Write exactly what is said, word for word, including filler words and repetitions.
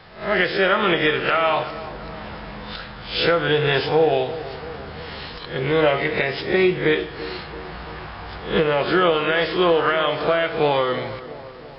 Like I said, I'm going to get a dowel, shove it in this hole, and then I'll get that spade bit, and I'll drill a nice little round platform